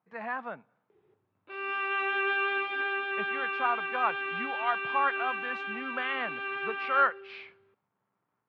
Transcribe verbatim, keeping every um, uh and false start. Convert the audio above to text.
to heaven. If you're a child of God, you are part of this new man, the church.